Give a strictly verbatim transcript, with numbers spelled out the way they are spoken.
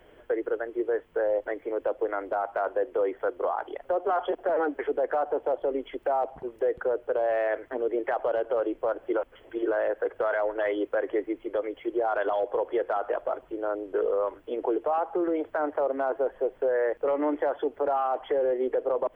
Sperii preventive este menținută până în data de doi februarie. Tot la acest termen de judecată s-a solicitat de către unul dintre apărătorii părților civile efectuarea unei percheziții domiciliare la o proprietate aparținând uh, inculpatului. Instanța urmează să se pronunțe asupra cererii de probare